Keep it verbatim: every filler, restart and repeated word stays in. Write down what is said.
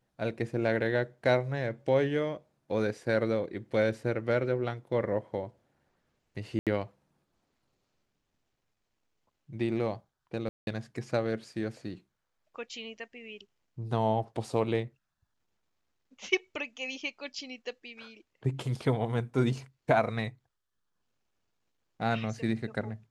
al que se le agrega carne de pollo o de cerdo y puede ser verde, blanco o rojo. Dije yo, dilo, te lo tienes que saber sí o sí. Cochinita pibil. No, pozole. Sí, porque dije cochinita pibil. ¿De que en qué momento dije carne? Ah, no, sí dije carne.